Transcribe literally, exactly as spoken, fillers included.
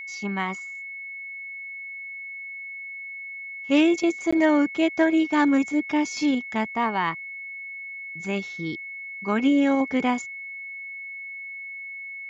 します。平日の受け取りが難しい方は、ぜひご利用ください。